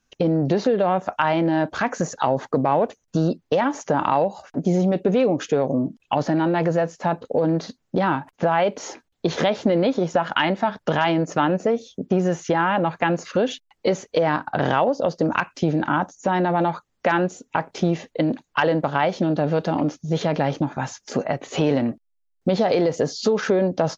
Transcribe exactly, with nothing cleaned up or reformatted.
in Düsseldorf eine Praxis aufgebaut, die erste auch, die sich mit Bewegungsstörungen auseinandergesetzt hat. Und ja, seit, ich rechne nicht, ich sage einfach dreiundzwanzig, dieses Jahr noch ganz frisch, ist er raus aus dem aktiven Arztsein, aber noch ganz aktiv in allen Bereichen. Und da wird er uns sicher gleich noch was zu erzählen. Michael, es ist so schön, dass